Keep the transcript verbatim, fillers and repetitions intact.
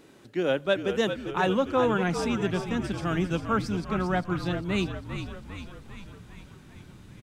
good. But, but then I look over and I see the defense attorney, the person that's going to represent me.